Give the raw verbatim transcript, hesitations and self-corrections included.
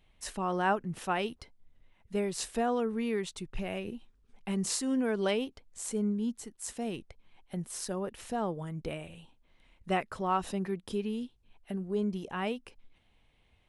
fall out and fight, there's fell arrears to pay, and soon or late sin meets its fate, and so it fell one day. That claw-fingered kitty and Windy Ike